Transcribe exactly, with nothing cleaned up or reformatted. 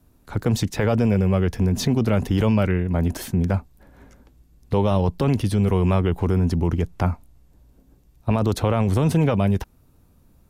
가끔씩 제가 듣는 음악을 듣는 친구들한테 이런 말을 많이 듣습니다. 너가 어떤 기준으로 음악을 고르는지 모르겠다. 아마도 저랑 우선순위가 많이